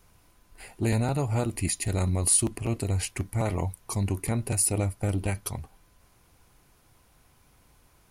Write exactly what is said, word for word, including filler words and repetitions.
Leonardo haltis ĉe la malsupro de la ŝtuparo, kondukante la ferdekon.